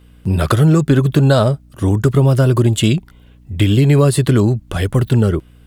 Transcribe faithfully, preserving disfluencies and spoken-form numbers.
నగరంలో పెరుగుతున్న రోడ్డు ప్రమాదాల గురించి ఢిల్లీ నివాసితులు భయపడుతున్నారు.